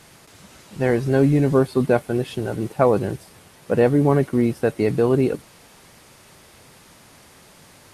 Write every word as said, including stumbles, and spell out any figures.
There is no universal definition of intelligence, but everyone agrees that the ability of